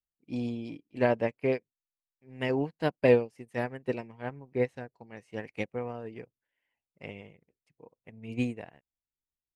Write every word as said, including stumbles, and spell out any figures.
Y, y la verdad es que me gusta, pero sinceramente la mejor hamburguesa comercial que he probado yo, eh, tipo, en mi vida,